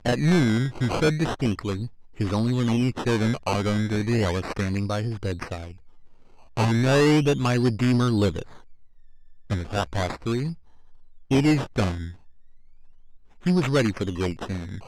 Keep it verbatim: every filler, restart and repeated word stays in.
At noon, he said distinctly, his only remaining servant Argon Gabriella standing by his bedside, "I know that my Redeemer liveth." And at half past three, "It is done." He was ready for the great scene.